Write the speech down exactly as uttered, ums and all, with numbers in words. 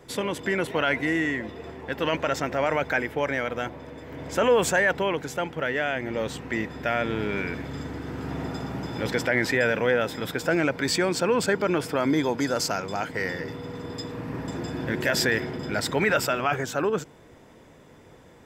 Son los pinos por aquí. Estos van para Santa Bárbara, California, ¿verdad? Saludos ahí a todos los que están por allá en el hospital. Los que están en silla de ruedas, los que están en la prisión. Saludos ahí para nuestro amigo Vida Salvaje, el que hace las comidas salvajes. Saludos.